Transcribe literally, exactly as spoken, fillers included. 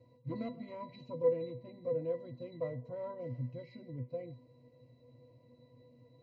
Do not be anxious about anything, but in everything by prayer and petition with thanks